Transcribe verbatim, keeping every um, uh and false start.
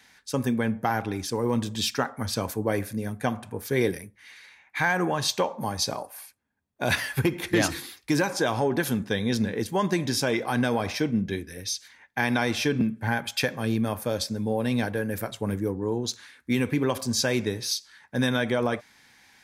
something went badly, so I wanted to distract myself away from the uncomfortable feeling. How do I stop myself? Uh, because yeah. because that's a whole different thing, isn't it? It's one thing to say, I know I shouldn't do this, and I shouldn't perhaps check my email first in the morning. I don't know if that's one of your rules. But, you know, people often say this, and then I go like,